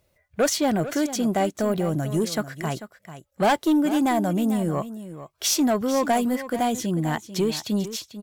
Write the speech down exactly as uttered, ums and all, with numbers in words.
ロシアのプーチン大統領の夕食会、ワーキングディナーのメニューを岸信夫外務副大臣がじゅうしちにち、